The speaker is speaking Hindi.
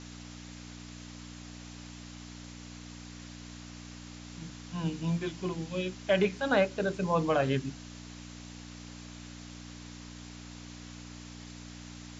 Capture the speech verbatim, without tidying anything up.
हम्म, बिल्कुल वो एक एडिक्शन है एक तरह से बहुत बड़ा ये भी।